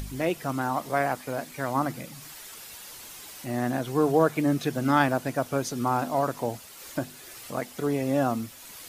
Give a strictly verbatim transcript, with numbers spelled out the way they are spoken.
may come out right after that Carolina game. And as we're working into the night, I think I posted my article like three a.m.